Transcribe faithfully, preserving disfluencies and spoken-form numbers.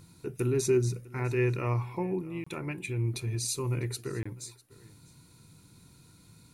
that the lizards added a whole new dimension to his sauna experience.